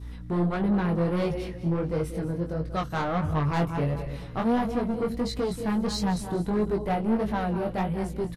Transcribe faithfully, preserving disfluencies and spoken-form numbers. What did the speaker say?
به عنوان مدارک مورد استناد دادگاه قرار خواهد گرفت. آقای عطیابی گفتش که اسفند شصت و دو به دلیل فعالیت در حزب